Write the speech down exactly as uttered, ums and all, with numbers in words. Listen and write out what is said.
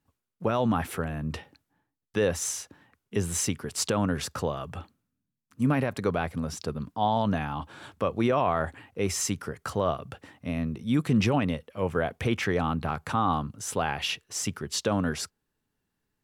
Well, my friend, this is the Secret Stoners Club. You might have to go back and listen to them all now, but we are a secret club, and you can join it over at patreon.com slash secret stoners.